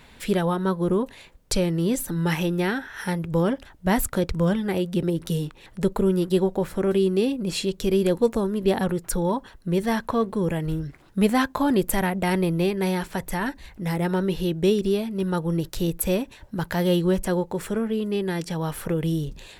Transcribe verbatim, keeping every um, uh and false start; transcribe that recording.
mũbira wa magũrũ, tennis, mahenya, handball, basketball na ingĩ mĩingĩ. Thukuru nyingĩ gũkũ bũrũri-inĩ nĩ ciĩkĩrĩire gũthomithia arutwo mĩthako ngũrani. Mĩthako nĩ taranda nene na ya bata, na arĩa mamĩhĩmbĩirie nĩ magunĩkĩte, makagĩa igweta gũkũ bũrũri-inĩ na nja wa bũrũri.